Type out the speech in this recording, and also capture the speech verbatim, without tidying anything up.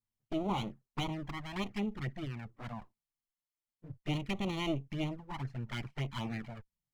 igual, para entretenerte entretiene, pero tienes que tener el tiempo para sentarte a verlo.